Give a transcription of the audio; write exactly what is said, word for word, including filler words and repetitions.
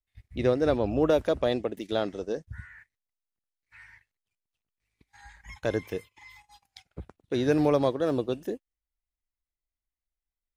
இதை வந்து நம்ம மூடாக்க பயன்படுத்திக்கலான்றது கருத்து. இப்போ இதன் மூலமாக கூட நமக்கு வந்து